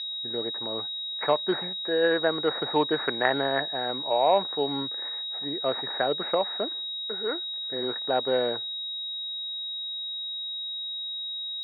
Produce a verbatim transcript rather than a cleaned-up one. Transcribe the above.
ich schaue jetzt mal die Schattenseite, wenn man das so nennen ähm, an, vom an sich selber arbeiten. Mhm. Weil ich glaube,